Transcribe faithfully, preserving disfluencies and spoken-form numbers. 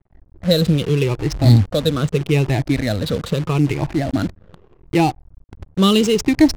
Helsingin yliopiston mm. kotimaisten kielten ja kirjallisuuksien kandiohjelman. Ja mä olin siis tykästynyt